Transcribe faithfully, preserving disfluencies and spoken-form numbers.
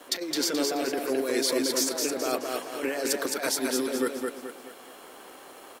contagious in a lot of different ways, so I'm excited about what it has the capacity to deliver.